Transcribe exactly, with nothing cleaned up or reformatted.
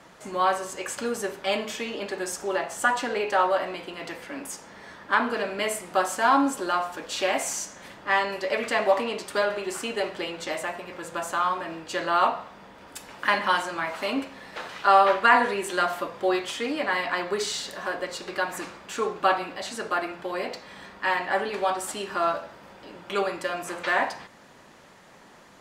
Moaz's exclusive entry into the school at such a late hour and making a difference. I'm going to miss Bassam's love for chess, and every time walking into twelve B to see them playing chess, I think it was Bassam and Jalab and Hazem, I think. Uh, Valerie's love for poetry, and I, I wish her that she becomes a true budding, she's a budding poet, and I really want to see her glow in terms of that.